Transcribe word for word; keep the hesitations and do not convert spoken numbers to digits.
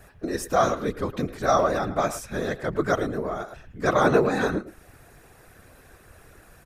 ئێستا ڕێکەوتن کراوە یان باس هەیە کە بگەڕێنەوە گەڕانەوەیان